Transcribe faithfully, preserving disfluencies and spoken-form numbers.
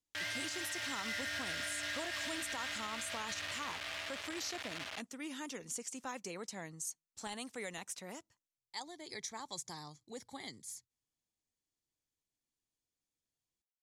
Vacations to come with Quince. Go to quince.com slash pack for free shipping and three sixty-five day returns. Planning for your next trip? Elevate your travel style with Quince.